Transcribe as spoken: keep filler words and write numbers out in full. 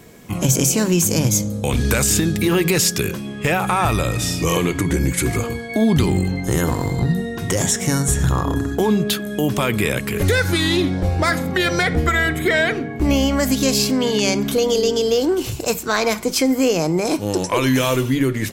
Es ist ja, wie es ist. Und das sind Ihre Gäste. Herr Ahlers. Ja, das tut ja nichts zur Sache. Udo. Ja, das kann's haben. Und Opa Gerke. Steffi, machst mir Mettbrötchen? Nee, muss ich ja schmieren. Klingelingeling. Es weihnachtet schon sehr, ne? Oh, alle Jahre wieder die